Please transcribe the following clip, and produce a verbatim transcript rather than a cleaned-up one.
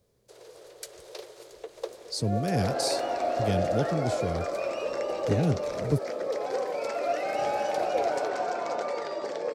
So Matt, again, welcome to the show. Yeah.